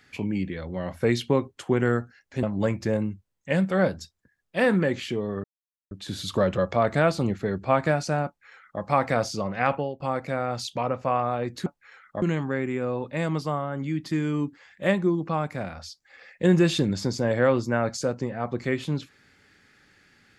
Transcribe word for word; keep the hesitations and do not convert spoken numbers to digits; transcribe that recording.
social media. We're on Facebook, Twitter, LinkedIn, and Threads. And make sure to subscribe to our podcast on your favorite podcast app. Our podcast is on Apple Podcasts, Spotify, TuneIn Radio, Amazon, YouTube, and Google Podcasts. In addition, the Cincinnati Herald is now accepting applications